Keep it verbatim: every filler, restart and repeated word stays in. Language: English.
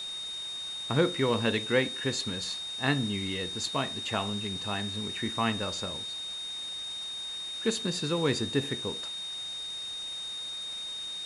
I hope you all had a great Christmas and New Year despite the challenging times in which we find ourselves. Christmas is always a difficult time.